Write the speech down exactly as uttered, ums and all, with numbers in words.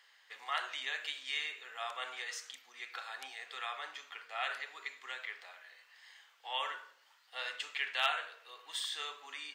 मान लिया कि ये रावण या इसकी पूरी एक कहानी है, तो रावण जो किरदार है वो एक बुरा किरदार है, और जो किरदार उस पूरी